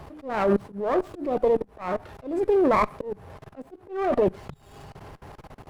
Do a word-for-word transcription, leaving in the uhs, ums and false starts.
clouds works together in the park, eliciting laughter, a symbiotic